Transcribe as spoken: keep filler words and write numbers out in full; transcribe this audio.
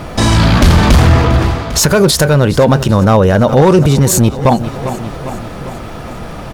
坂口孝則と牧野直哉のオールビジネス日本。